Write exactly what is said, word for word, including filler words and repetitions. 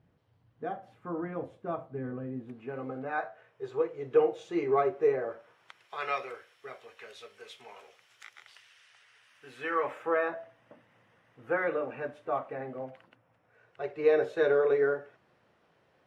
That's for real stuff there, ladies and gentlemen. That is what you don't see right there on other replicas of this model. The zero fret, very little headstock angle. Like Deanna said earlier,